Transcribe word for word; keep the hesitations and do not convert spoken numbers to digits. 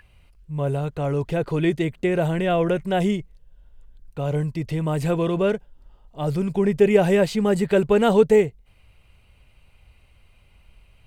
मला काळोख्या खोलीत एकटे राहणे आवडत नाही, कारण तिथे माझ्याबरोबर अजून कोणीतरी आहे अशी माझी कल्पना होते.